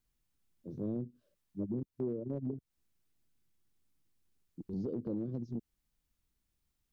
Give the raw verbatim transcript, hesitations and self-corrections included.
فاهم؟ بعدين في- بالظبط كان واحد اسمه